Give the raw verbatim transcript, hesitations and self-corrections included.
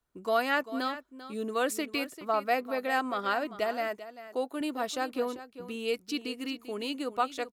गोंयांत न युनिवर्सिटींत वा वेगवेगळ्या महाविद्यालयांत कोंकणी भाशा घेवन बी ए ची डिग्री कोणीय घेवपाक शकता.